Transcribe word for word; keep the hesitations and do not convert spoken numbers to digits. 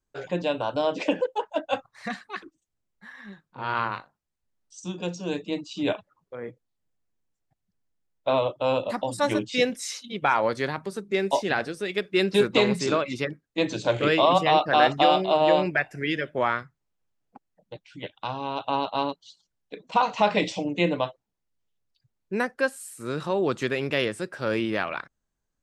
更加难啊，这个啊，四个字的电器啊，对，呃呃哦，它不算是有气电器吧？我觉得它不是电哦，器啦，就是一个电就是子东西咯。电子以前电子产品啊对，以前可啊啊能用啊啊用 battery 的瓜，啊啊啊，它它可以充电的吗？那个时候我觉得应该也是可以了啦。